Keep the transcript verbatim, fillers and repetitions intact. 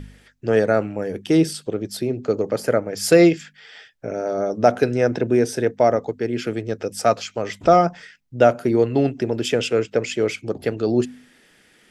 Noi eram mai ok, supraviețuim că grupul ăsta era mai safe. Dacă ne trebuie să repar acoperișul, vine tățat și mă ajuta. Dacă e o nuntă, mă ducem și ajutem și eu și învârtem găluși.